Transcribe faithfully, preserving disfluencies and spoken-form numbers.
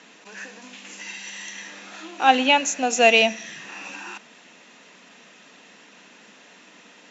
альянс на заре